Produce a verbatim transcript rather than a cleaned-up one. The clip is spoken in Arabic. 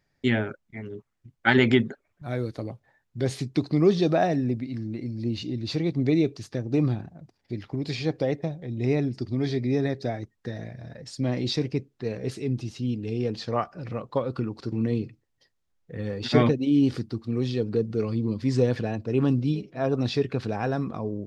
هي يعني عالية جدا. ايوه طبعا. بس التكنولوجيا بقى اللي بي- اللي اللي اللي شركه انفيديا بتستخدمها في الكروت الشاشه بتاعتها، اللي هي التكنولوجيا الجديده اللي هي بتاعت آه، اسمها ايه، شركه اس ام تي سي، اللي هي الشراء الرقائق الالكترونيه. آه، الشركه اه. دي في التكنولوجيا بجد رهيبه، ما في زيها في العالم تقريبا، دي اغنى شركه في العالم، او